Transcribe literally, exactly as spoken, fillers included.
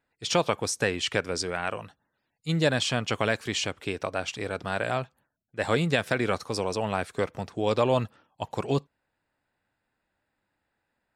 És csatlakozz te is kedvező áron. Ingyenesen csak a legfrissebb két adást éred már el, de ha ingyen feliratkozol az onlifekör pont hu oldalon, akkor ott